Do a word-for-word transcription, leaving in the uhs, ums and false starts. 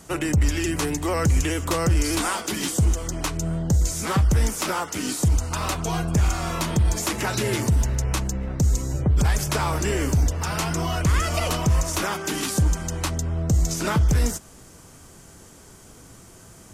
No, they believe in God, they call you Snappy Soup. Snapping Snappy Soup. I bought down Sikalehu. Lifestyle new. I know Snappy Soup. Snapping